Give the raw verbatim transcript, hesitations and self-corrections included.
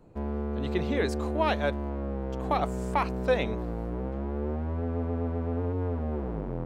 And you can hear it's quite a, it's quite a fat thing.